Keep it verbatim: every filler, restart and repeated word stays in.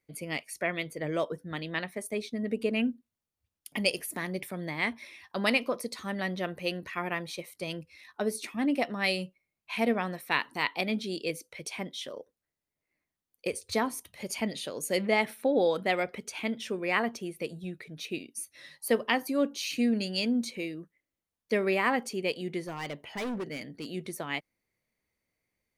I experimented a lot with money manifestation in the beginning, and it expanded from there. And when it got to timeline jumping, paradigm shifting, I was trying to get my head around the fact that energy is potential. It's just potential. So therefore, there are potential realities that you can choose. So as you're tuning into the reality that you desire to play within, that you desire